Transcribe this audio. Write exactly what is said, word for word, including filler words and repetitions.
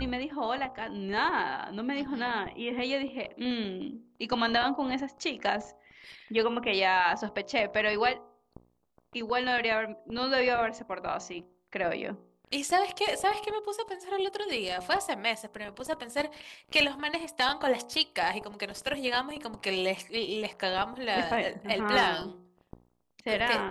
ni me dijo hola, Kat, nada, no me dijo nada. Y desde ahí yo dije, "Mm". Y como andaban con esas chicas, yo como que ya sospeché, pero igual, igual no debería haber, no debió haberse portado así, creo yo. Y sabes qué, ¿sabes qué me puse a pensar el otro día? Fue hace meses, pero me puse a pensar que los manes estaban con las chicas y como que nosotros llegamos y como que les, les cagamos Les la, fa- el Ajá, plan. Que, será.